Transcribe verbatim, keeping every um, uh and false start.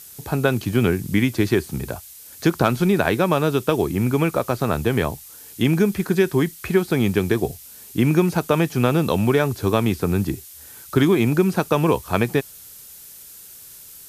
판단 기준을 미리 제시했습니다. 즉 단순히 나이가 많아졌다고 임금을 깎아서는 안 되며 임금 피크제 도입 필요성이 인정되고 임금 삭감에 준하는 업무량 저감이 있었는지, 그리고 임금 삭감으로 감액된